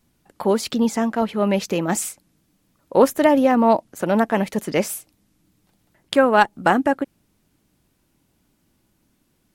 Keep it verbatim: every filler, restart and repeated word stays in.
公式に参加を表明しています。オーストラリアもその中の一つです。今日は万博